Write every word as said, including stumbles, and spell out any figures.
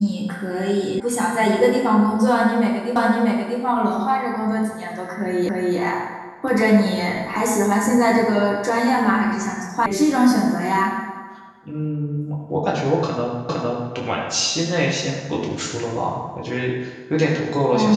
你可以不想在一个地方工作，你每个地方你每个地方轮换着工作几年都可以，可以。或者你还喜欢现在这个专业吗？还是想换，也是一种选择呀。嗯，我感觉我可能可能短期内先不读书了吧，我觉得有点读够了，想